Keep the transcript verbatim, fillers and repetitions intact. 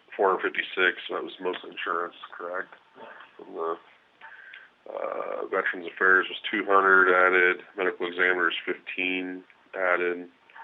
four hundred fifty-six, that was mostly insurance, correct? And the uh, Veterans Affairs was two hundred added, medical examiners fifteen added,